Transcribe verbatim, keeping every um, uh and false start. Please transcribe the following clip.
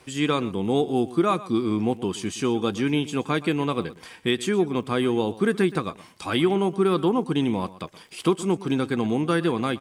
ニュージーランドのクラーク元首相がじゅうににちの会見の中で、中国の対応は遅れていたが、対応の遅れはどの国にもあった。一つの国だけの問題ではない。